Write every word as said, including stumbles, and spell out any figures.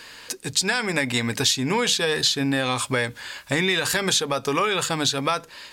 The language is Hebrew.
את שני המנהגים, את השינוי ש, שנערך בהם, האם להילחם בשבת או לא להילחם בשבת,